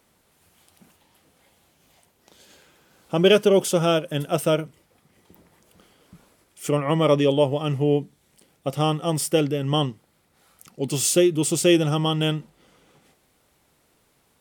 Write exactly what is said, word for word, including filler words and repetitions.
Han berättar också här en athar från Umar radiyallahu anhu att han anställde en man. Och då, då så säger den här mannen: